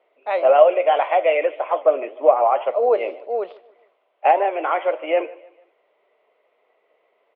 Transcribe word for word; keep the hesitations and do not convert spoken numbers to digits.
ايوه. طب اقول لك على حاجه هي لسه حاصله من اسبوع او عشرة ايام. قول قول. انا من عشرة ايام